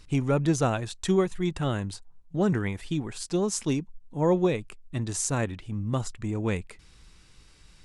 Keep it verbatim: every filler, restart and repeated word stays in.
He rubbed his eyes two or three times, wondering if he were still asleep or awake, and decided he must be awake.